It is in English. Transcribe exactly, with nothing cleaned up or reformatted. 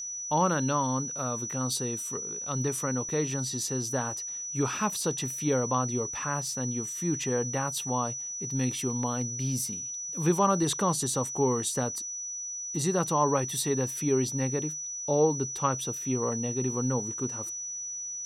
On and on, uh, we can say for, on different occasions, he says that you have such a fear about your past and your future, that's why it makes your mind busy. We want to discuss this, of course, that is it at all right to say that fear is negative? All the types of fear are negative, or no, we could have